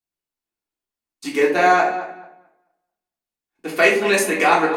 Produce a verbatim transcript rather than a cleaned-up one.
Do you get that? The faithfulness that God requires